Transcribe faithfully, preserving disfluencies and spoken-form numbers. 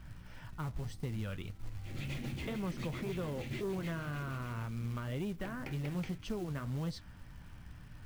a posteriori. Hemos cogido una maderita y le hemos hecho una muesca